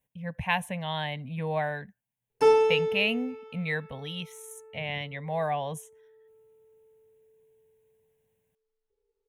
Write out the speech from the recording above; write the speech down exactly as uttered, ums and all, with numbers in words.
you're passing on your thinking and your beliefs and your morals